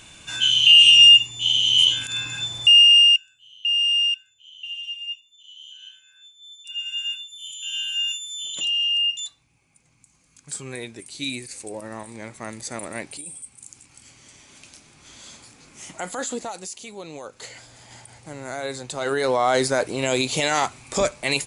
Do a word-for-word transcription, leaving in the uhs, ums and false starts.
That's what I need the keys for, and I'm gonna find the Silent Night key. At first we thought this key wouldn't work, and that is until I realized that, you know, you cannot put any